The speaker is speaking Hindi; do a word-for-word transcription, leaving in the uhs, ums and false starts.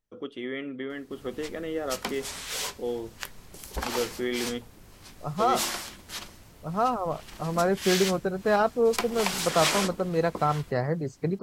कुछ इवेंट इवेंट कुछ होते हैं क्या नहीं यार आपके वो उधर फील्ड में? हाँ हाँ, हम, हमारे फील्ड में होते रहते हैं। आपको मैं बताता हूँ मतलब मेरा काम क्या है बेसिकली।